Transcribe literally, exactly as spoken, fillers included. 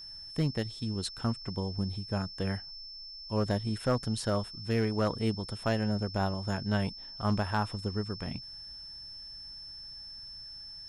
think that he was comfortable when he got there, or that he felt himself very well able to fight another battle that night on behalf of the riverbank.